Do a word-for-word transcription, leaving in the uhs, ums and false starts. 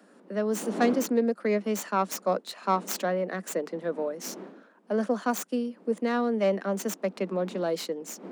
There was the faintest mimicry of his half-Scotch, half-Australian accent in her voice, a little husky, with now and then unsuspected modulations,